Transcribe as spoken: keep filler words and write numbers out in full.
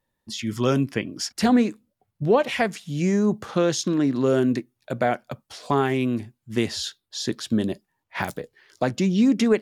You've learned things. Tell me, what have you personally learned about applying this six-minute habit? Like, do you do it